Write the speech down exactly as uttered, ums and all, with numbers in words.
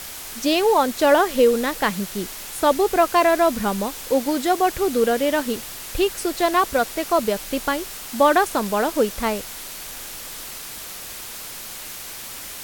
ଯେଉଁ ଅଞ୍ଚଳ ହେଉନା କାହିଁକି, ସବୁ ପ୍ରକାରର ଭ୍ରମ ଓ ଗୁଜବଠୁ ଦୂରରେ ରହି ଠିକ୍ ସୂଚନା ପ୍ରତ୍ୟେକ ବ୍ୟକ୍ତି ପାଇଁ ବଡ଼ ସମ୍ବଳ ହୋଇଥାଏ ।